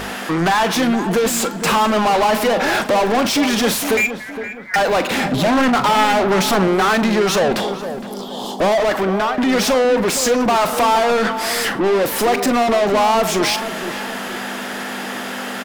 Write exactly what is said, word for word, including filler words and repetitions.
imagine this time in my life yet, but I want you to just think, like you and I were some ninety years old. Well, like we're ninety years old, we're sitting by a fire, we're reflecting on our lives, we're